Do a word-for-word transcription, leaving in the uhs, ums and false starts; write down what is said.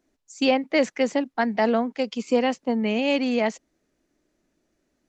¿Sientes que es el pantalón que quisieras tener y has